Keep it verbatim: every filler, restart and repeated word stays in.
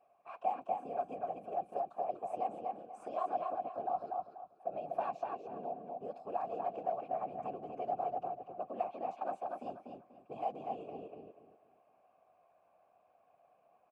أحكام كثيرة فيها الفقه والإسلام صيانة لحق الآخر، فما ينفعش إنه يدخل علينا كده وإحنا هنديله بإيدينا بعد كده، فكل إحنا مش هنثق فيه لهذه